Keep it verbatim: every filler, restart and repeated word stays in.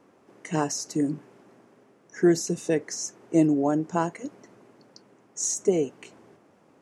Costume: crucifix in one pocket, stake